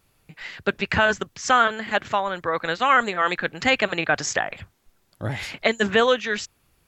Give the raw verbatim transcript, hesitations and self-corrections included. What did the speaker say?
But because the son had fallen and broken his arm, the army couldn't take him, and he got to stay. Right. And the villagers